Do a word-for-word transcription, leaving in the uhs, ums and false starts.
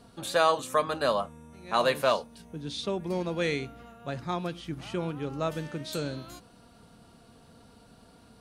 themselves from Manila how they felt. We're just so blown away by how much you've shown your love and concern